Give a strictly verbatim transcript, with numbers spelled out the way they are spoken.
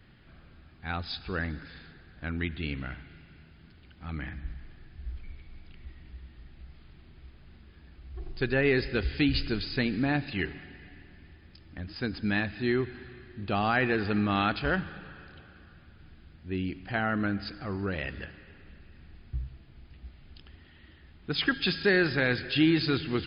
our strength and Redeemer. Amen. Today is the feast of Saint Matthew. And since Matthew died as a martyr, the paraments are read. The scripture says, as Jesus was